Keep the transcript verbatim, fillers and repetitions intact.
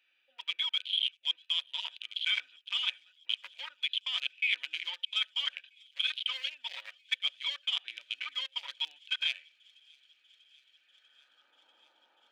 of Anubis, once thought lost to the sands of time, was purportedly spotted here in New York's black market. For this story and more, pick up your copy of the New York Oracle today.